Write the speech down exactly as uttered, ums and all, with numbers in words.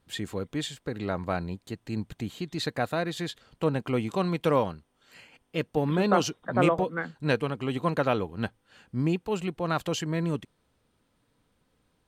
ψήφο επίσης περιλαμβάνει και την πτυχή της εκαθάρισης των εκλογικών μητρώων. Επομένως, μήπως, ναι. ναι, των εκλογικών καταλόγων. Ναι. Μήπως λοιπόν αυτό σημαίνει ότι